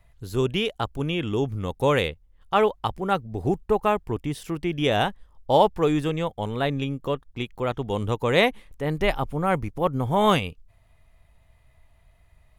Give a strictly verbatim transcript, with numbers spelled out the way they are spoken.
যদি আপুনি লোভ নকৰে আৰু আপোনাক বহুত টকাৰ প্ৰতিশ্ৰুতি দিয়া অপ্ৰয়োজনীয় অনলাইন লিংকত ক্লিক কৰাটো বন্ধ কৰে তেন্তে আপোনাৰ বিপদ নহয়।